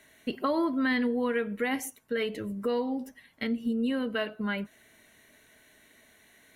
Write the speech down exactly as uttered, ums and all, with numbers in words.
The old man wore a breastplate of gold, and he knew about my